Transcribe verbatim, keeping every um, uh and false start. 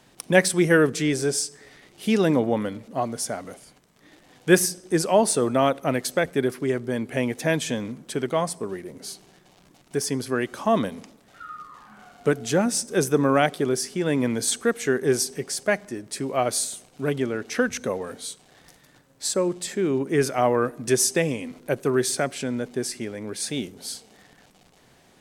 Next, we hear of Jesus healing a woman on the Sabbath. This is also not unexpected if we have been paying attention to the gospel readings. This seems very common. But just as the miraculous healing in the scripture is expected to us regular churchgoers, so too is our disdain at the reception that this healing receives.